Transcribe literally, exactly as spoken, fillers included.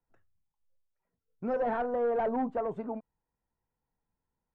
No dejarle la lucha a los iluminados.